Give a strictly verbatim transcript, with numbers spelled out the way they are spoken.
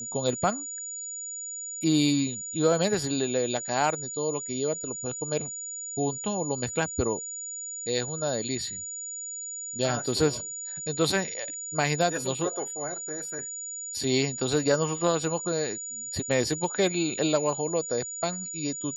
con el pan. Y, y obviamente si le- le- la carne y todo lo que lleva te lo puedes comer juntos o lo mezclas, pero es una delicia. Ya, Ah, entonces, su- entonces, eh, y imagínate, es un nosotros, plato fuerte ese. sí, entonces ya nosotros hacemos que, si me decimos que el, el, la guajolota es pan y tú